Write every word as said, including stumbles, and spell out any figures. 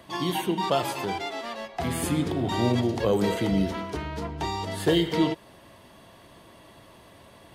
Isso basta e fico rumo ao infinito. Sei que o